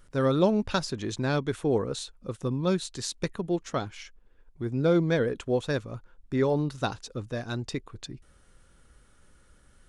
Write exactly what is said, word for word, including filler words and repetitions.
There are long passages now before us of the most despicable trash, with no merit whatever beyond that of their antiquity.